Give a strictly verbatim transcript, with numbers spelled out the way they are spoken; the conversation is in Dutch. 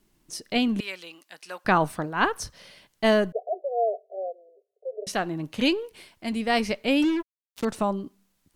één leerling het lokaal verlaat. Uh, de anderen uh, staan in een kring en die wijzen één soort van